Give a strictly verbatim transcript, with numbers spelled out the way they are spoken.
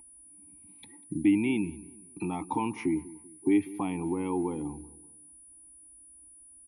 Benin na country wey fine well well.